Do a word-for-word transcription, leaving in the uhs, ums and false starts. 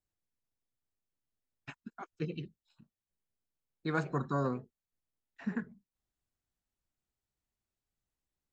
Sí, ibas por todo.